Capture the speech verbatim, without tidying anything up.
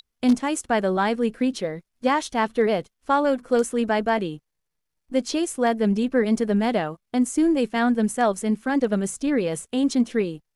enticed by the lively creature, dashed after it, followed closely by Buddy. The chase led them deeper into the meadow, and soon they found themselves in front of a mysterious, ancient tree.